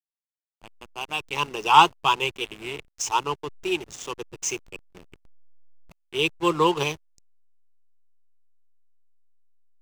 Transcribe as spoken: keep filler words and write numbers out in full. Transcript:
अल्लाह ताला के यहाँ निजात पाने के लिए इंसानों को तीन हिस्सों में तकसीम कर दिया। एक वो लोग हैं